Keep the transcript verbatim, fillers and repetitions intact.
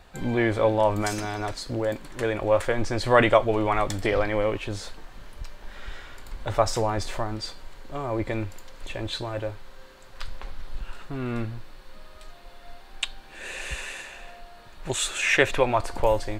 lose a lot of men there, and that's really not worth it. And since we've already got what we want out of the deal anyway, which is a vassalized France. Oh, we can change slider. Hmm. We'll shift one more to quality.